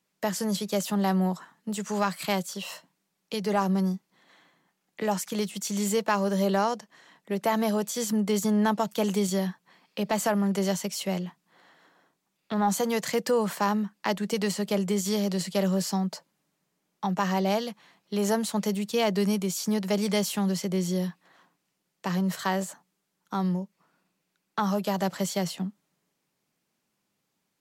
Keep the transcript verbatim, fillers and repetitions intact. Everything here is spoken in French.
personnification de l'amour, du pouvoir créatif et de l'harmonie. Lorsqu'il est utilisé par Audre Lorde, le terme érotisme désigne n'importe quel désir, et pas seulement le désir sexuel. On enseigne très tôt aux femmes à douter de ce qu'elles désirent et de ce qu'elles ressentent. En parallèle, les hommes sont éduqués à donner des signaux de validation de ces désirs, par une phrase, un mot, un regard d'appréciation.